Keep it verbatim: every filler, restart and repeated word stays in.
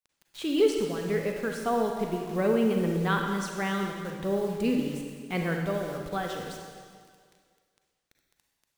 She used to wonder if her soul could be growing in the monotonous round of her dull duties and her duller pleasures.